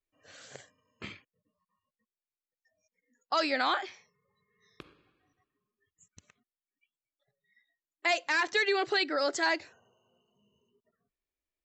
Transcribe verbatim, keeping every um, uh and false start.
Oh, you're not? Hey, after, do you want to play Gorilla Tag?